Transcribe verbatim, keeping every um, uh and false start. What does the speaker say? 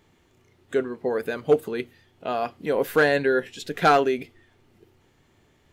good rapport with them, hopefully. Uh, you know, a friend or just a colleague